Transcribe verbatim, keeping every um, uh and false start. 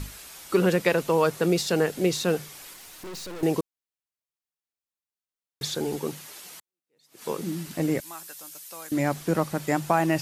kyllähän se kertoo, että missä ne, missä, missä ne niin kuin, missä niin kuin on. Eli mahdotonta toimia byrokratian paineesta.